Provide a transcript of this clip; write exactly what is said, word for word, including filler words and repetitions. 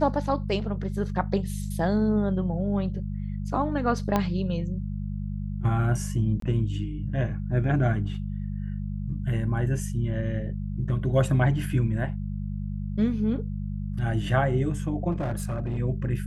só passar o tempo, não precisa ficar pensando muito. Só um negócio pra rir mesmo. Ah, sim, entendi. É, é verdade. É, mas assim, é... então tu gosta mais de filme, né? Uhum. Ah, já eu sou o contrário, sabe? Eu prefiro